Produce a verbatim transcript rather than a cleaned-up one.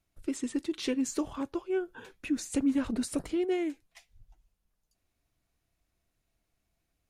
fait ses études chez les oratoriens, puis au séminaire de Saint-Irénée.